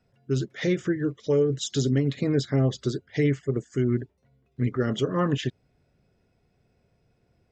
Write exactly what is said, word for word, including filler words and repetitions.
Does it pay for your clothes? Does it maintain this house? Does it pay for the food? And he grabs her arm and she